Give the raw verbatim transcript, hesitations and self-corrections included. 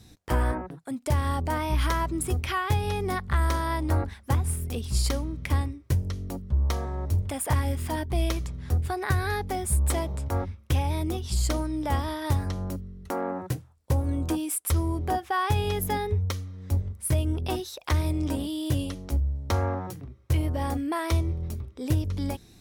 Und dabei haben sie keine Ahnung, was ich schon kann. Das Alphabet von A bis Z kenn ich schon lang. Um dies zu beweisen, sing ich ein Lied über mein Liebling.